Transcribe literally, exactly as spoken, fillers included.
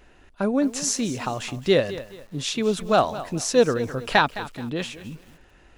I went to see how she did, and she was well, considering her captive condition.